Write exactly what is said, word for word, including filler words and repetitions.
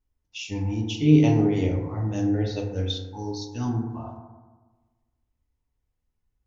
Shunichi and Ryo are members of their school's film club.